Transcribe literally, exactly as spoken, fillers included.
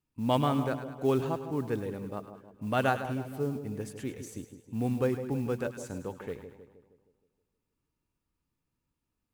ꯃꯃꯥꯡꯗ ꯀꯣꯜꯍꯥꯄꯨꯔꯗ ꯂꯩꯔꯝꯕ Marathi film industry ꯑꯁꯤ ꯃꯨꯝꯕꯥꯏ ꯄꯨꯝꯕꯗ ꯁꯟꯗꯣꯛꯈ꯭ꯔꯦ꯫